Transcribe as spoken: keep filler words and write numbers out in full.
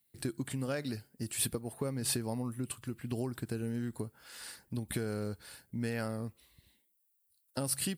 aucune règle et tu sais pas pourquoi, mais c'est vraiment le truc le plus drôle que t'as jamais vu, quoi. Donc, euh, mais un, un script